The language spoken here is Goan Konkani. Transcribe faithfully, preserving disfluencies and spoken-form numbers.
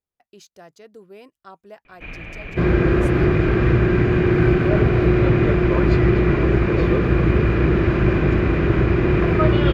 इश्टाचे धुवेन आपल्या आज्जेच्या जल्म दिसा